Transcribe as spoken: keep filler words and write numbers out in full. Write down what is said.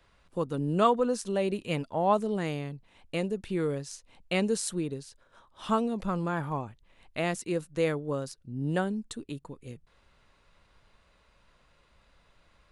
For the noblest lady in all the land, and the purest, and the sweetest, hung upon my heart, as if there was none to equal it.